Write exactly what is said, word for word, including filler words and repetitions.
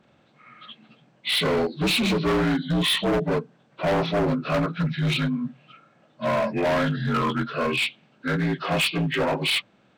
So this is a very useful but powerful and kind of confusing uh, line here, because any custom JavaScript